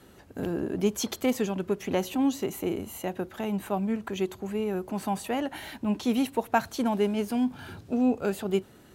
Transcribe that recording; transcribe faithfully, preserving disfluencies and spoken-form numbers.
euh, d'étiqueter ce genre de population, c'est, c'est, c'est à peu près une formule que j'ai trouvée euh, consensuelle, donc qui vivent pour partie dans des maisons ou euh, sur des